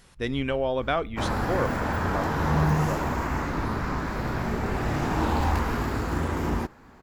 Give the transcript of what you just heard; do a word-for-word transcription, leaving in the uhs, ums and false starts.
then you know all about using chloroform.